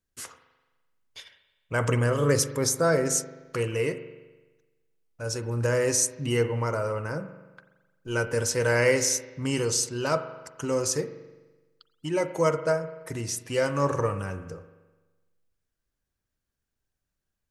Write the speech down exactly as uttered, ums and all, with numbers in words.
La primera respuesta es Pelé, la segunda es Diego Maradona, la tercera es Miroslav Klose y la cuarta Cristiano Ronaldo.